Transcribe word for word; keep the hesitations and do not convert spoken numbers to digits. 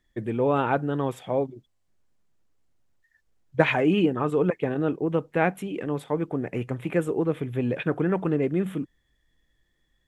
اللي هو قعدنا انا واصحابي. ده حقيقي، انا عاوز اقول لك يعني انا الاوضه بتاعتي انا واصحابي كنا، هي كان في كذا اوضه في الفيلا، احنا كلنا كنا نايمين في